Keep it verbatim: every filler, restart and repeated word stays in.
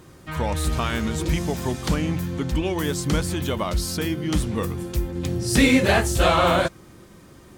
Across time as people proclaim the glorious message of our Savior's birth. See that star.